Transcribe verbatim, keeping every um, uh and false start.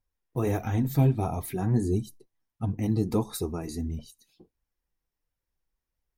Euer Einfall war auf lange Sicht am Ende doch so weise nicht.